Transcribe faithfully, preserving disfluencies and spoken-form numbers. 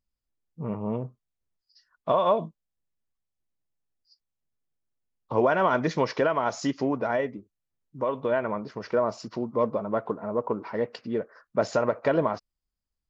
اهم. آه، آه. هو أنا ما عنديش مشكلة مع السي فود عادي، برضه يعني ما عنديش مشكلة مع السي فود برضه، أنا باكل أنا باكل حاجات كتيرة، بس أنا باتكلم على